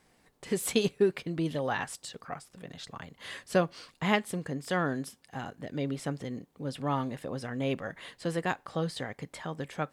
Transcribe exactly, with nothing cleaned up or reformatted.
to see who can be the last to cross the finish line. So I had some concerns uh, that maybe something was wrong if it was our neighbor. So as I got closer, I could tell the truck